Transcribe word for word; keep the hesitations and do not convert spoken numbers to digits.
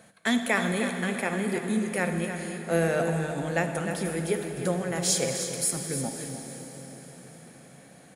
Incarné, incarné de incarné euh, en, en latin, qui veut dire dans la chair, tout simplement.